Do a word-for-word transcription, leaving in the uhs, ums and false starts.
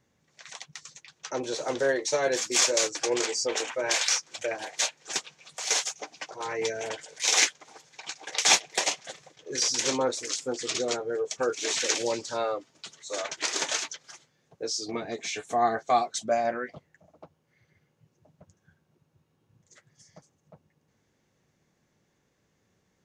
I'm just, I'm very excited because one of the simple facts that I, uh, this is the most expensive gun I've ever purchased at one time. So, this is my extra Firefox battery.